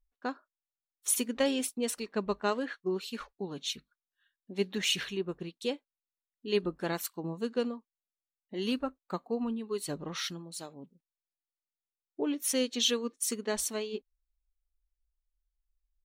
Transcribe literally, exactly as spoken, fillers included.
всегда есть несколько боковых глухих улочек, ведущих либо к реке, либо к городскому выгону, либо к какому-нибудь заброшенному заводу. Улицы эти живут всегда своей